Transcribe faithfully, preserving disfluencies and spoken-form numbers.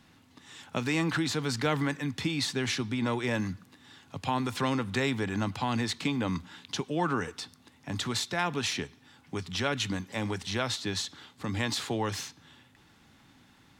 Of the increase of his government and peace there shall be no end, upon the throne of David and upon his kingdom, to order it and to establish it with judgment and with justice from henceforth